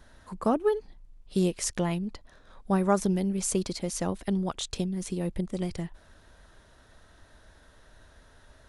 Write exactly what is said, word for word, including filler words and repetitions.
"Godwin?" he exclaimed, while Rosamond reseated herself and watched him as he opened the letter.